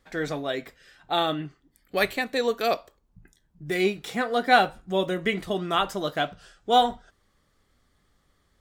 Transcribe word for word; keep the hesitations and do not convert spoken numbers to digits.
actors alike. Um, Why can't they look up? They can't look up. Well, they're being told not to look up. Well,